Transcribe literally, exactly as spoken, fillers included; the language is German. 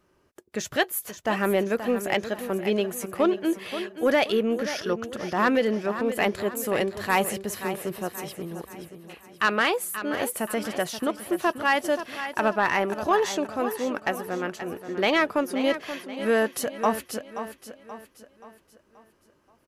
gespritzt. Da haben wir einen Wirkungseintritt von wenigen Sekunden oder eben geschluckt. Und da haben wir den Wirkungseintritt so in dreißig bis fünfundvierzig Minuten. Am meisten ist tatsächlich das Schnupfen verbreitet, aber bei einem chronischen Konsum, also wenn man schon länger konsumiert, wird oft